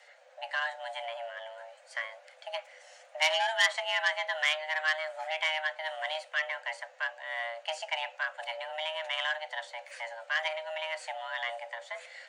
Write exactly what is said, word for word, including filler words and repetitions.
Because मुझे नहीं मालूम अभी शायद, ठीक है। बेंगलुरु ब्लास्टर्स की बात करें तो मयंक अग्रवाल है। बुमराह की बात करें तो मनीष पांडे और कश्यप केसी करियप्पा आपको देखने को मिलेंगे। बेंगलुरु की तरफ से केसी गोपाल देखने को मिलेगा, शिव मोगा लाइन की तरफ से